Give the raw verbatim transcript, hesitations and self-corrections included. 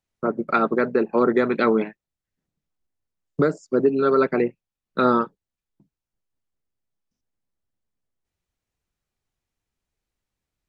فبيبقى بجد الحوار جامد قوي يعني. بس فدي اللي انا بقول لك عليها. اه.